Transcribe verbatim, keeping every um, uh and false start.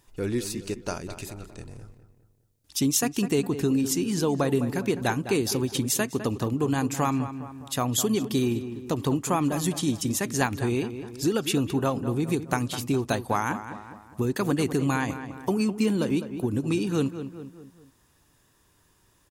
열릴 수 있겠다 이렇게 생각되네요. Chính sách kinh tế của Thượng nghị sĩ Joe Biden khác biệt đáng kể so với chính sách của Tổng thống Donald Trump. Trong suốt nhiệm kỳ, Tổng thống Trump đã duy trì chính sách giảm thuế, giữ lập trường thụ động đối với việc tăng chi tiêu tài khóa. Với các vấn đề thương mại, ông ưu tiên lợi ích của nước Mỹ hơn.